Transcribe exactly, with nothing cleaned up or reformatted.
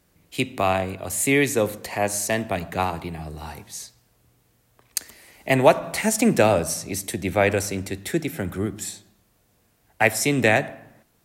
hit by a series of tests sent by God in our lives. And what testing does is to divide us into two different groups. I've seen that